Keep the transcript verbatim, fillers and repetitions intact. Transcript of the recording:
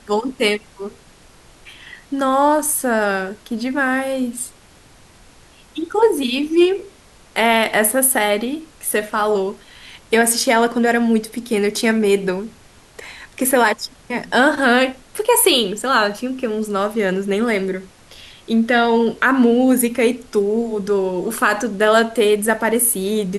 Bom tempo. Nossa, que demais! Inclusive, é, essa série que você falou, eu assisti ela quando eu era muito pequena, eu tinha medo. Porque, sei lá, tinha. Aham. Porque assim, sei lá, eu tinha o quê? Uns nove anos, nem lembro. Então, a música e tudo, o fato dela ter desaparecido